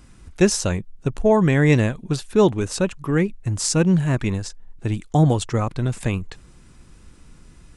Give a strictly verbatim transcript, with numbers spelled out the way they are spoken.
At this sight, the poor Marionette was filled with such great and sudden happiness that he almost dropped in a faint.